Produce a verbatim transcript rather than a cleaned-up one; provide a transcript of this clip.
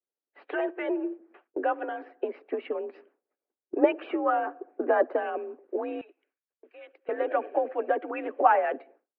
strengthen governance institutions, make sure that um, we get the level of comfort that we required